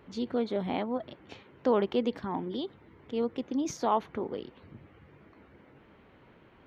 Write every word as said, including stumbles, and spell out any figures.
जी को जो है वो तोड़ के दिखाऊंगी कि वो कितनी सॉफ्ट हो गई।